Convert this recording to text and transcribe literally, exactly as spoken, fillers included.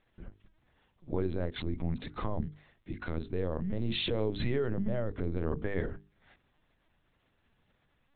what is actually going to come, because there are many shelves here in America that are bare.